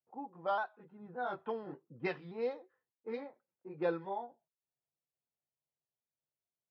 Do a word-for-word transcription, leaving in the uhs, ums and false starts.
Cook va utiliser un ton guerrier et également